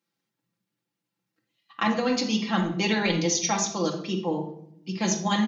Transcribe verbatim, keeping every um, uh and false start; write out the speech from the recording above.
I'm going to become bitter and distrustful of people because one